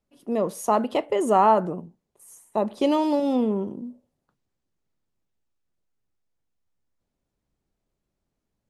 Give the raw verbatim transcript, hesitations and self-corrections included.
Meu, sabe que é pesado. Sabe que não, não...